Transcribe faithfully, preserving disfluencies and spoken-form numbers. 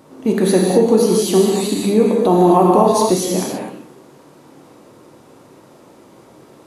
et que cette proposition figure dans mon rapport spécial.